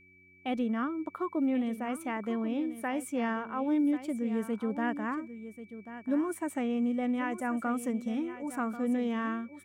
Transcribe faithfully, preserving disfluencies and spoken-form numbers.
အဲ့ဒီနောက်ပခုတ်ကွန်မြူနတီစိုင်းဆရာအသင်းဝင်စိုင်းဆရာအဝင်းမျိုးချစ်သူရေစကြိုသားကလူမှုဆက်ဆံရေးနည်းလမ်းများအကြောင်းကောင်းစင်ခြင်းဥဆောင်ဆွေးနွေးရာ